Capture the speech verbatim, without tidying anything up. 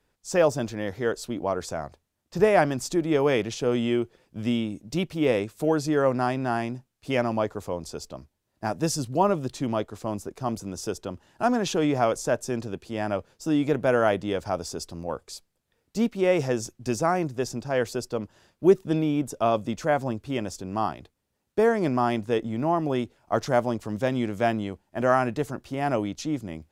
sales engineer here at Sweetwater Sound. Today I'm in Studio A to show you the D P A four zero nine nine piano microphone system. Now this is one of the two microphones that comes in the system, and I'm going to show you how it sets into the piano so that you get a better idea of how the system works. D P A has designed this entire system with the needs of the traveling pianist in mind. Bearing in mind that you normally are traveling from venue to venue and are on a different piano each evening,